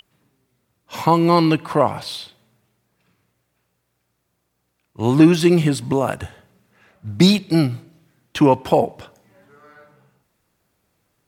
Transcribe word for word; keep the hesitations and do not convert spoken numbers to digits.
hung on the cross, losing his blood, beaten to a pulp,